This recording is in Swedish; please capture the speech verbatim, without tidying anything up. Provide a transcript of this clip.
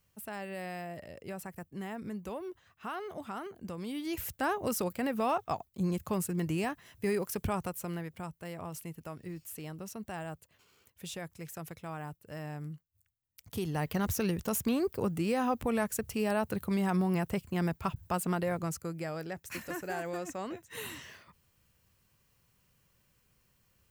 Så här, jag har sagt att nej, men de, han och han, de är ju gifta och så kan det vara. Ja, inget konstigt med det. Vi har ju också pratat som när vi pratade i avsnittet om utseende och sånt där, att försökt liksom förklara att eh, killar kan absolut ha smink och det har Polly accepterat och det kommer ju här många teckningar med pappa som hade ögonskugga och läppstift och sådär och sånt.